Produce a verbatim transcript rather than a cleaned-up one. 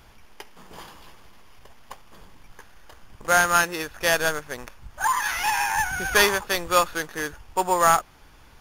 Bear in mind he is scared of everything. His favourite things also include bubble wrap,